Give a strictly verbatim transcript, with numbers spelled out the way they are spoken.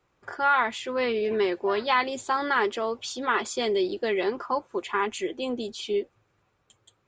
科尔是位于美国亚利桑那州皮马县的一个人口普查指定地区。